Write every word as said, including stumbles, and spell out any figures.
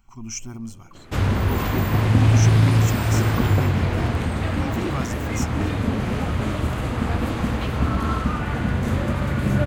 kuruluşlarımız var. Kuruluşların içerisinde vazifesi